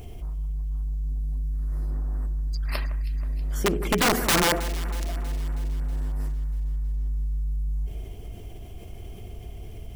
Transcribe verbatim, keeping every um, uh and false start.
Si, si tuffano.